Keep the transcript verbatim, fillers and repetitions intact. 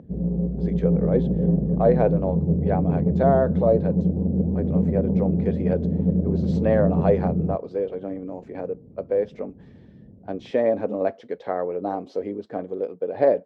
as each other, right? I had an old Yamaha guitar, Clyde had, I don't know if he had a drum kit, he had, it was a snare and a hi-hat and that was it. I don't even know if he had a, a bass drum. And Shane had an electric guitar with an amp, so he was kind of a little bit ahead.